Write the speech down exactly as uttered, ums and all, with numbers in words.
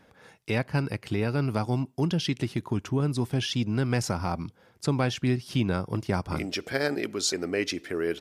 Er kann erklären, warum unterschiedliche Kulturen so verschiedene Messer haben, zum Beispiel China und Japan. In Japan it was in the Meiji period